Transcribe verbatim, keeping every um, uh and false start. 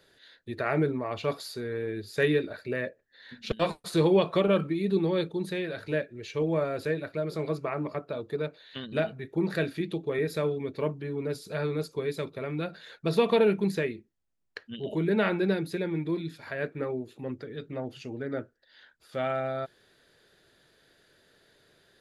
يتعامل مع شخص آه، سيء الاخلاق، شخص هو قرر بايده ان هو يكون سيء الاخلاق، مش هو سيء الاخلاق مثلا غصب عنه حتى او كده، لا، م- بيكون خلفيته كويسه ومتربي وناس اهله ناس كويسه والكلام ده، بس هو قرر يكون سيء. م- م- وكلنا عندنا امثله من دول في حياتنا وفي منطقتنا وفي شغلنا. ف